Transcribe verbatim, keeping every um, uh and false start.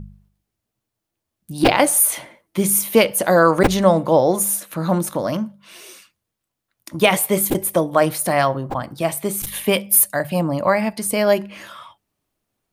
Yes, this fits our original goals for homeschooling. Yes, this fits the lifestyle we want. Yes, this fits our family. Or I have to say, like,